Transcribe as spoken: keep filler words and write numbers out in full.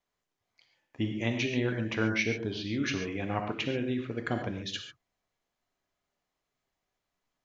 The engineer internship is usually an opportunity for the companies to